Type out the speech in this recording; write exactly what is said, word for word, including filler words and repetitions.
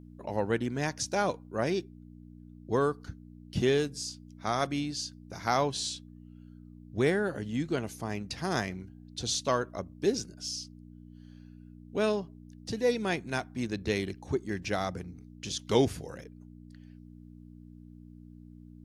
already maxed out, right? Work, kids, hobbies, the house. Where are you going to find time to start a business? Well, today might not be the day to quit your job and just go for it.